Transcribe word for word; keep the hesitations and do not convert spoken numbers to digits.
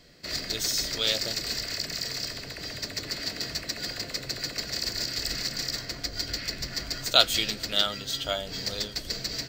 This way, I think. Stop shooting for now and just try and live.